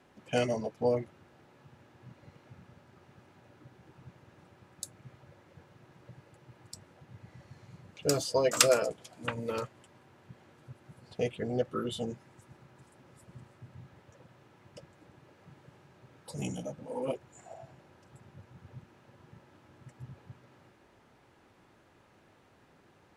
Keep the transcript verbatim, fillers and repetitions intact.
pin on the plug. Just like that. And uh, take your nippers and clean it up a little bit.